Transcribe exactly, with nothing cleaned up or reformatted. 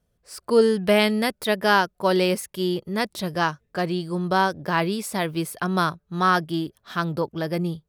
School van ꯅꯠꯇ꯭ꯔꯒ ꯀꯣꯂꯦꯖꯀꯤ ꯅꯠꯇ꯭ꯔꯒ ꯀꯔꯤꯒꯨꯝꯕ ꯒꯥꯔꯤ ꯁꯔꯕꯤꯁ ꯑꯃ ꯃꯥꯒꯤ ꯍꯥꯡꯗꯣꯛꯂꯒꯅꯤ꯫